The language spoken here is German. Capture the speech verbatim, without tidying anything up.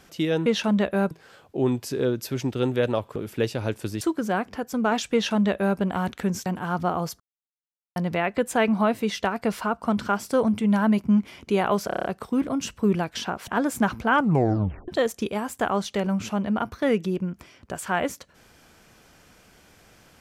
Wie schon der Urban. Und äh, zwischendrin werden auch Fläche halt für sich zugesagt, hat zum Beispiel schon der Urban Art Künstler Awe aus. Seine Werke zeigen häufig starke Farbkontraste und Dynamiken, die er aus Acryl und Sprühlack schafft. Alles nach Plan könnte es die erste Ausstellung schon im April geben. Das heißt,